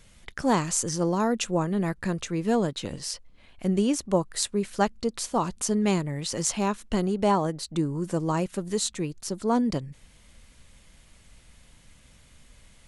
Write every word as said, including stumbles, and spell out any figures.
Class is a large one in our country villages, and these books reflect its thoughts and manners as halfpenny ballads do the life of the streets of London.